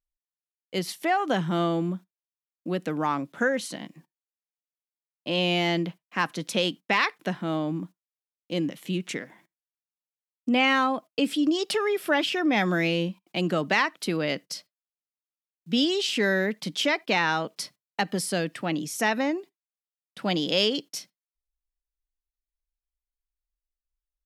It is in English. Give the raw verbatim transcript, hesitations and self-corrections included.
is fill the home with the wrong person and have to take back the home in the future. Now, if you need to refresh your memory and go back to it, be sure to check out episode twenty-seven, twenty-eight,